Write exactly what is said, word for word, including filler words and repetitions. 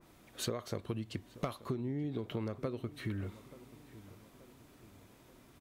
Il faut savoir que c'est un produit qui n'est pas reconnu, dont on n'a pas de recul.